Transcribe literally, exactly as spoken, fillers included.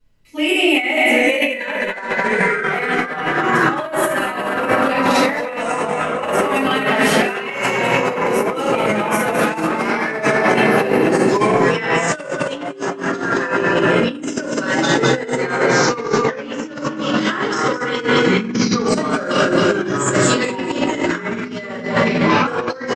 pleading it and getting it out there. And tell us uh, share with us what's going on in our show. And also, yeah, so thank you so much. It means so much because you're ready to have started. So, you know, you get an idea that the work